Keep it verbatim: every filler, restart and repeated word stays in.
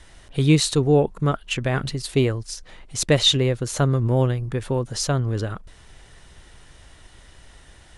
He used to walk much about his fields, especially of a summer morning before the sun was up.